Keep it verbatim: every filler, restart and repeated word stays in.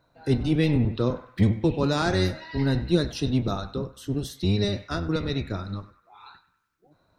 È divenuto più popolare un addio al celibato sullo stile anglo-americano.